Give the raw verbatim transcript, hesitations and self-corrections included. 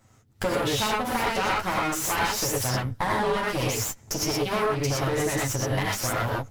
Go to Shopify.com slash system, all lowercase, to take your retail business to the next level.